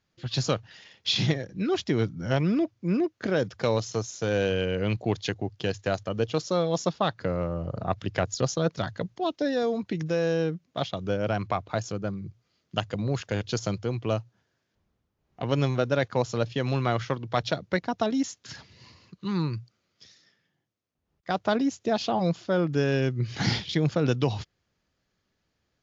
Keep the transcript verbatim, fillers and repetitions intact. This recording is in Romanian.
procesor. Și nu știu, nu, nu cred că o să se încurce cu chestia asta. Deci o să, o să facă aplicații, o să le treacă. Poate e un pic de, așa, de ramp-up. Hai să vedem dacă mușcă, ce se întâmplă. Având în vedere că o să le fie mult mai ușor după aceea. Pe Catalyst... Hmm, Catalyst e așa un fel de... și un fel de două.